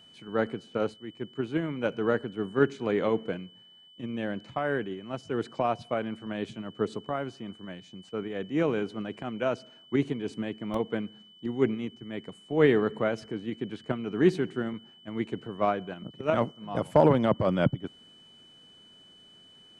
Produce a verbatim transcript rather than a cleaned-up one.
sort of records trust, we could presume that the records were virtually open in their entirety unless there was classified information or personal privacy information. So the ideal is when they come to us, we can just make them open. You wouldn't need to make a FOIA request because you could just come to the research room and we could provide them. Okay. So that now, was the model. Now, following up on that, because